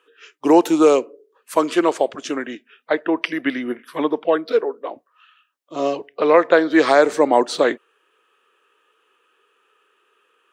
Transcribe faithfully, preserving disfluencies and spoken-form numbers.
Growth is a function of opportunity. I totally believe it. It's one of the points I wrote down. Uh, a lot of times we hire from outside.